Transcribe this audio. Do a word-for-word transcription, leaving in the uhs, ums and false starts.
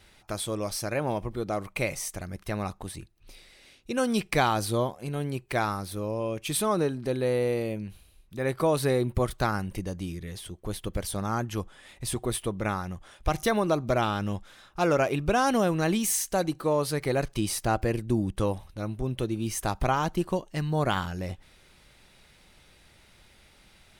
solo a Sanremo, ma proprio da orchestra, mettiamola così. In ogni caso, in ogni caso ci sono del, delle, delle cose importanti da dire su questo personaggio e su questo brano. Partiamo dal brano. Allora, il brano è una lista di cose che l'artista ha perduto da un punto di vista pratico e morale.